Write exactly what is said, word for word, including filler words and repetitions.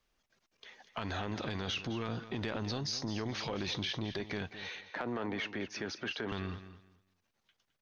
Anhand einer Spur in der ansonsten jungfräulichen Schneedecke kann man die Spezies bestimmen.